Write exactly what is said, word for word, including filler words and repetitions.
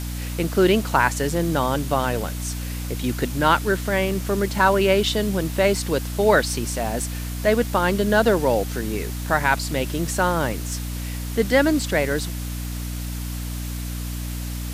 including classes in nonviolence. If you could not refrain from retaliation when faced with force, he says, they would find another role for you, perhaps making signs. The demonstrators